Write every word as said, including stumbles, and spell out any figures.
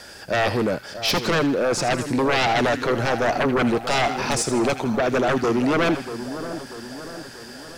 هنا. شكرا سعادة اللواء على كون هذا أول لقاء حصري لكم بعد العودة لليمن.